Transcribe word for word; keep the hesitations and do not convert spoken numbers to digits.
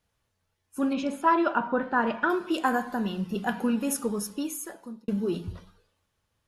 Fu necessario apportare ampi adattamenti a cui il vescovo Spies contribuì.